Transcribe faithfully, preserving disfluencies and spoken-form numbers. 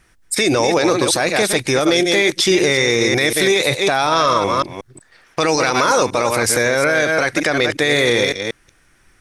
Sí, no, bueno, tú sabes que efectivamente chi- eh, Netflix está programado para ofrecer eh, prácticamente